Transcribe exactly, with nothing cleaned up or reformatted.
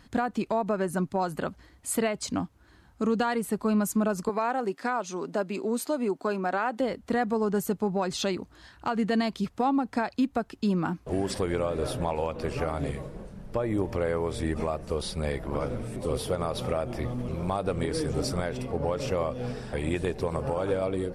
prati obavezan pozdrav "Srećno". Rudari sa kojima smo razgovarali kažu da bi uslovi u kojima rade trebalo da se poboljšaju, ali da nekih pomaka ipak ima. Uslovi rada su malo otežani, pa i u prevozi, blato, sneg, to sve nas prati. Mada mislim da se nešto poboljšava i ide to na bolje, ali